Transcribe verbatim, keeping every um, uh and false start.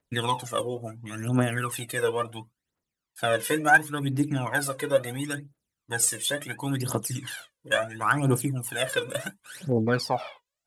يغلطوا في ابوهم، يعني هم يعملوا فيه كده برضو. فالفيلم عارف اللي هو بيديك موعظة كده جميلة، بس بشكل كوميدي خطير. يعني اللي عملوا فيهم في الاخر ده والله صح.